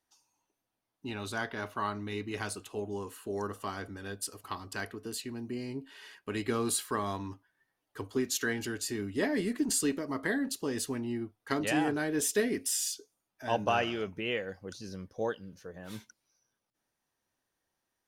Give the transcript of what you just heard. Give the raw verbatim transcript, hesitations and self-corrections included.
you know, Zac Efron maybe has a total of four to five minutes of contact with this human being, but he goes from complete stranger to, yeah, you can sleep at my parents' place when you come yeah. to the United States. And, I'll buy uh, you a beer, which is important for him.